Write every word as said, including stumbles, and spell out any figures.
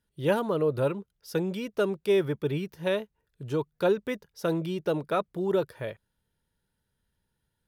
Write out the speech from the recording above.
यह मनोधर्म संगीतम के विपरीत है, जो कल्पित संगीतम का पूरक है।